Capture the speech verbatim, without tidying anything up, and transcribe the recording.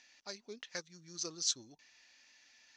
I won't have you use a lasso.